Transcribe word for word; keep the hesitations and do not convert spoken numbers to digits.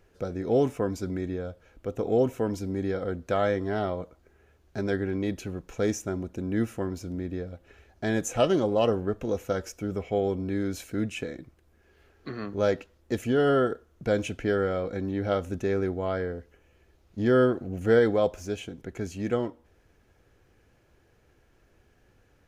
by the old forms of media, but the old forms of media are dying out, and they're going to need to replace them with the new forms of media. And it's having a lot of ripple effects through the whole news food chain. Mm-hmm. Like, if you're Ben Shapiro and you have the Daily Wire, you're very well positioned because you don't